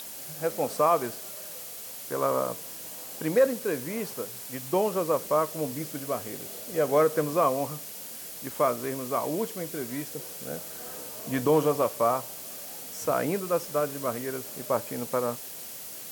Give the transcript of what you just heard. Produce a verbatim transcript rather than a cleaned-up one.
responsáveis pela primeira entrevista de Dom Josafá como bispo de Barreiras. E agora temos a honra de fazermos a última entrevista, né, de Dom Josafá, saindo da cidade de Barreiras e partindo para